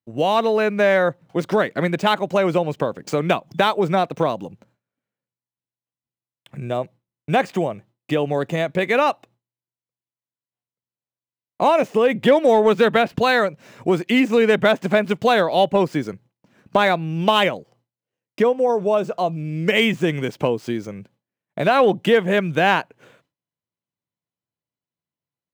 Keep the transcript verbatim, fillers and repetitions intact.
Waddle in there was great. I mean, the tackle play was almost perfect. So, no, that was not the problem. No. Next one. Gilmore can't pick it up. Honestly, Gilmore was their best player, was easily their best defensive player all postseason. By a mile. Gilmore was amazing this postseason. And I will give him that.